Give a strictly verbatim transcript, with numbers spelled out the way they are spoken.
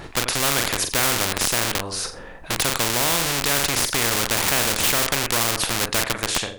But Telemachus bound on his sandals, and took a long and doughty spear with a head of sharpened bronze from the deck of the ship.